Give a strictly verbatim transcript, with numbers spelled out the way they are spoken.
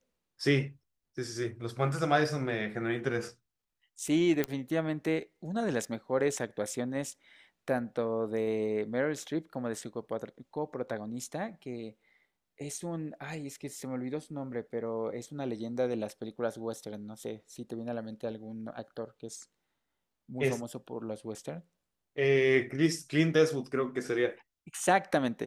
Sí, sí, sí, sí. Los puentes de Madison me generó interés. Sí, definitivamente una de las mejores actuaciones tanto de Meryl Streep como de su copatr- coprotagonista, que es un, ay, es que se me olvidó su nombre, pero es una leyenda de las películas western. No sé si te viene a la mente algún actor que es muy Es famoso por los western. eh, Chris- Clint Eastwood, creo que sería. Exactamente,